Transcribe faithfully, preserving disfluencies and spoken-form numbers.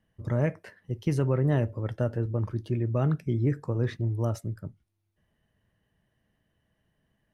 Законопроект, який забороняє повертати збанкрутілі банки їх колишнім власникам.